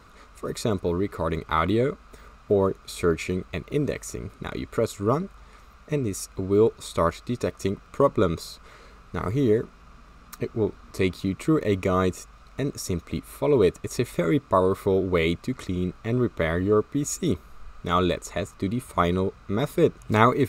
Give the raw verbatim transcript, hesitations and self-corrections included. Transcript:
For example, recording audio or searching and indexing. Now you press run and this will start detecting problems. Now here it will take you through a guide and simply follow it. It's a very powerful way to clean and repair your P C. Now let's head to the final method. Now if